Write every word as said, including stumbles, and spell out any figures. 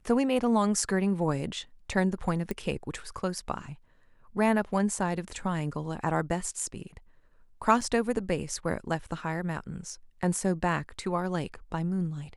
So we made a long skirting voyage, turned the point of the cape, which was close by, ran up one side of the triangle at our best speed, crossed over the base where it left the higher mountains, and so back to our lake by moonlight.